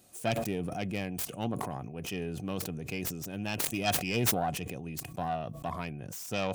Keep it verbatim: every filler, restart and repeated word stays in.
effective against Omicron, which is most of the cases, and that's the F D A's logic, at least, uh, behind this. So